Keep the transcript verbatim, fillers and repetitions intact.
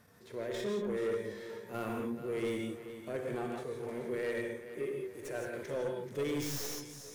situation where um, we open up to a point where it, it's out of control. These